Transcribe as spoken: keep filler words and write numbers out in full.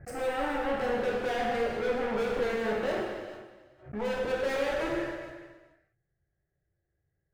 क्या है ये हम देख रहे हैं यहाँ पर। वो प्रकार